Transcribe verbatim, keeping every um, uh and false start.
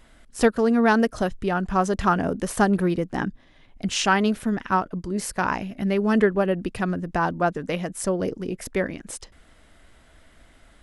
Circling around the cliff beyond Positano, the sun greeted them, and shining from out a blue sky, and they wondered what had become of the bad weather they had so lately experienced.